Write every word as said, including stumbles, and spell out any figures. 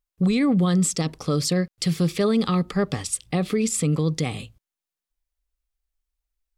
we're one step closer to fulfilling our purpose every single day.